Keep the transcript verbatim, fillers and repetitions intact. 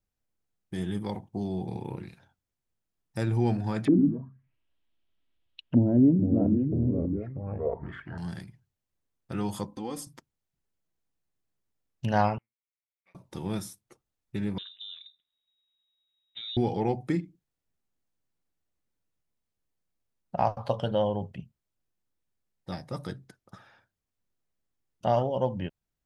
في ليفربول. هل هو مهاجم؟ مهاجم؟ لا مش مهاجم. لا مش مهاجم. هل هو خط وسط؟ نعم. خط وسط في ليفربول. هو أوروبي؟ أعتقد أوروبي. تعتقد؟ أه هو أوروبي.